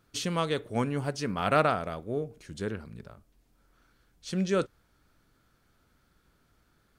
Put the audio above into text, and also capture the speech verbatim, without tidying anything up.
심하게 권유하지 말아라 라고 규제를 합니다. 심지어